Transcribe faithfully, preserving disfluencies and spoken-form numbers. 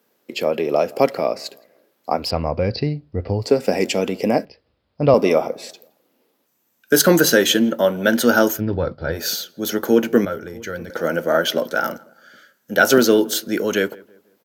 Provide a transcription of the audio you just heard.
H R D Live podcast. I'm Sam Alberti, reporter for H R D Connect, and I'll be your host. This conversation on mental health in the workplace was recorded remotely during the coronavirus lockdown, and as a result, the audio